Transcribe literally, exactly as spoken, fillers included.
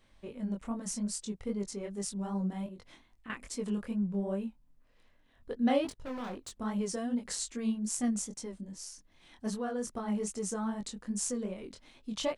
in the promising stupidity of this well-made, active-looking boy, but made polite by his own extreme sensitiveness, as well as by his desire to conciliate, he checked